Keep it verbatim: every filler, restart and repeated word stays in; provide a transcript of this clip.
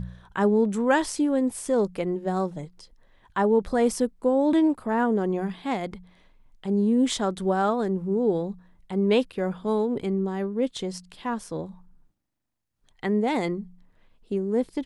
I will dress you in silk and velvet. I will place a golden crown on your head, and you shall dwell and rule and make your home in my richest castle." And then he lifted